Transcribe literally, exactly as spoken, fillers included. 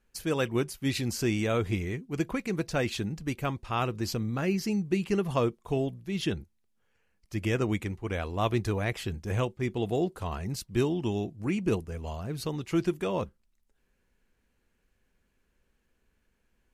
Phil Edwards, Vision C E O here, with a quick invitation to become part of this amazing beacon of hope called Vision. Together we can put our love into action to help people of all kinds build or rebuild their lives on the truth of God.